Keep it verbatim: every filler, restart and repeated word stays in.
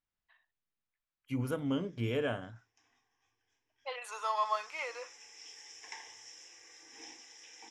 Que usa mangueira. Eles usam uma mangueira.